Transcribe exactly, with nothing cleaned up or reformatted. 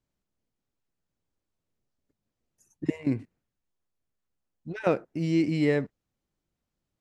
Sim. Não, e, e é